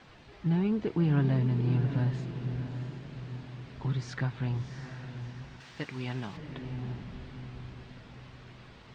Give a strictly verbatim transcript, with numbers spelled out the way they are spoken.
Knowing that we are alone in the universe, or discovering that we are not.